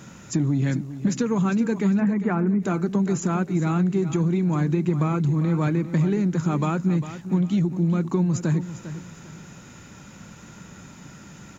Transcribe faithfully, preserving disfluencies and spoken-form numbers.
हासिल हुई है। मिस्टर रूहानी का कहना है कि आलमी ताकतों के साथ ईरान के जौहरी मुआहदे के बाद होने वाले पहले इंतखाबात में उनकी हुकूमत को मुस्तहक